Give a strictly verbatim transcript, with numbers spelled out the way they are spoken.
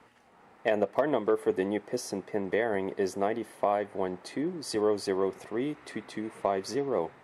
And the part number for the new piston pin bearing is nine five one two zero zero three two two five zero.